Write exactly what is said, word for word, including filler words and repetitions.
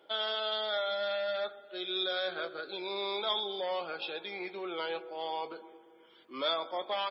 الله فإن الله شديد العقاب. ما قطع